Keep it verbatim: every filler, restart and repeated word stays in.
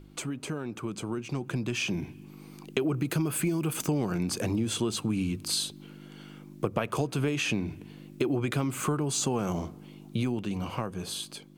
to return to its original condition, it would become a field of thorns and useless weeds. But by cultivation, it will become fertile soil, yielding a harvest.